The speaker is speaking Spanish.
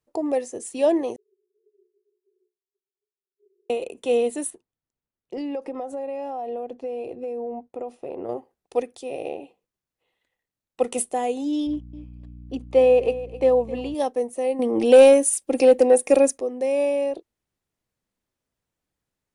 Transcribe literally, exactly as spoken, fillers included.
conversaciones. Eh, que eso es lo que más agrega valor de, de un profe, ¿no? Porque, porque está ahí y te, te obliga a pensar en inglés, porque le tenés que responder.